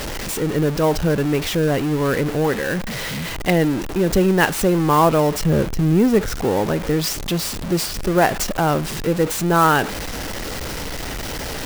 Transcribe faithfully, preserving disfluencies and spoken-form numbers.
in, in adulthood and make sure that you were in order. And, you know, taking that same model to, to music school, like there's just this threat of, if it's not